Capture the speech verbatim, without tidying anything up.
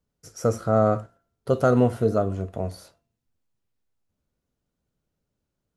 Ça sera totalement faisable, je pense.